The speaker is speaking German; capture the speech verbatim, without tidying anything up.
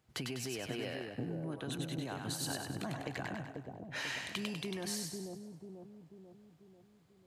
Die Serie, nur das mit den Jahreszeiten. Nein, egal. Die Dynastie.